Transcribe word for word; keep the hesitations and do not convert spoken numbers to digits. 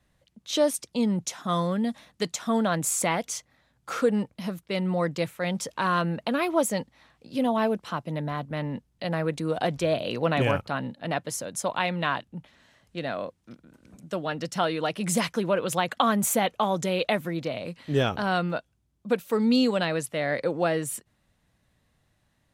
Just in tone, the tone on set couldn't have been more different. Um, and I wasn't, you know, I would pop into Mad Men and I would do a day when I yeah. worked on an episode. So I'm not, you know, the one to tell you like exactly what it was like on set all day, every day. Yeah. Um, but for me, when I was there, it was